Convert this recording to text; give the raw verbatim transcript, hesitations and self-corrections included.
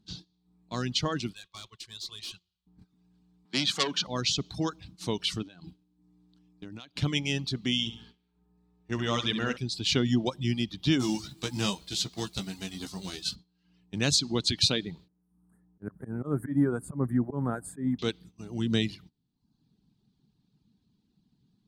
are in charge of that Bible translation. These folks are support folks for them. They're not coming in to be, here we are, the Americans, to show you what you need to do, but no, to support them in many different ways. And that's what's exciting. In another video that some of you will not see, but we may